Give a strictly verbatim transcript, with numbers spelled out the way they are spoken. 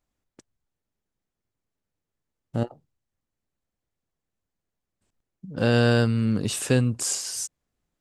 Ja. Ähm, ich finde